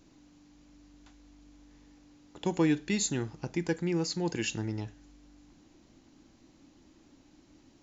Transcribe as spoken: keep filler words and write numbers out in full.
кто поет песню а ты так мило смотришь на меня